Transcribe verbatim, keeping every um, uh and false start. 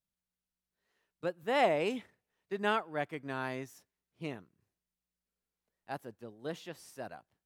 But they did not recognize him. That's a delicious setup.